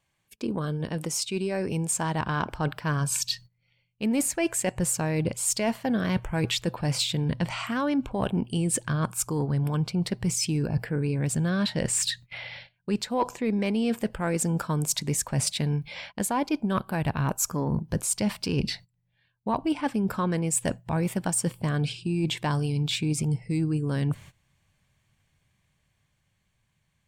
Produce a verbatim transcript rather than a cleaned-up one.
fifty-one of the Studio Insider Art Podcast. In this week's episode, Steph and I approach the question of how important is art school when wanting to pursue a career as an artist. We talk through many of the pros and cons to this question, as I did not go to art school, but Steph did. What we have in common is that both of us have found huge value in choosing who we learn from.